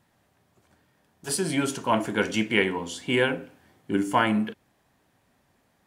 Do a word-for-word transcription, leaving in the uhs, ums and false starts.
This is used to configure G P I Os. Here you will find